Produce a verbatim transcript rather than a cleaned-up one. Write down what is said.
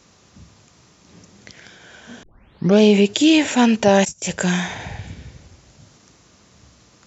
боевики фантастика